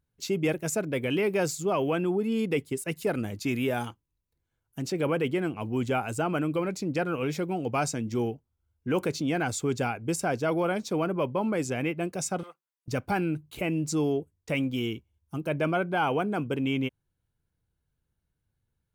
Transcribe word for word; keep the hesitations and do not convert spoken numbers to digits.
cibiyar ƙasar daga Legas zuwa wani wuri da ke tsakiyar Najeriya. An ci gaba da ginin Abuja a zamanin gwamnatin Janar Olusegun Obasanjo, lokacin yana soja bisa jagorancin wani babban mai zane ɗan ƙasar Japan Kenzo Tange. An ƙaddamar da wannan birni ne